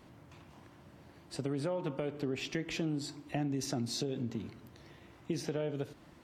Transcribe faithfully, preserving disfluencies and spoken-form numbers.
So the result of both the restrictions and this uncertainty is that over the